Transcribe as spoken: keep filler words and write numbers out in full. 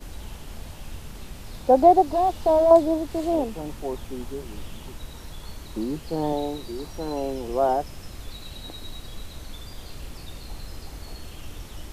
Go get a grass star, I'll give it to him. Do your thing, do your thing, relax.